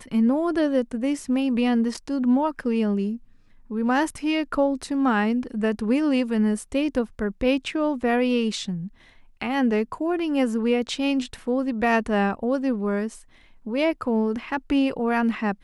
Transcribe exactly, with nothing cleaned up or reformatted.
in order that this may be understood more clearly, we must here call to mind that we live in a state of perpetual variation, and according as we are changed for the better or the worse, we are called happy or unhappy.